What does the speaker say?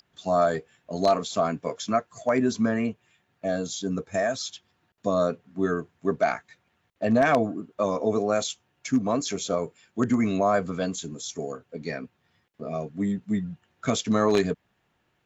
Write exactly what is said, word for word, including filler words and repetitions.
supply a lot of signed books. Not quite as many as in the past, but we're we're back. And now, uh, over the last two months or so, we're doing live events in the store again. Uh, we we customarily have